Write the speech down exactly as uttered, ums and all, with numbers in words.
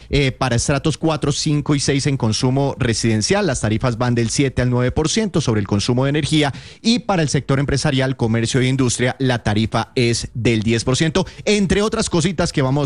Eh, para estratos cuatro, cinco y seis en consumo residencial, las tarifas van del siete al nueve por ciento sobre el consumo de energía, y para el sector empresarial, comercio e industria, la tarifa es del diez por ciento, entre otras cositas que vamos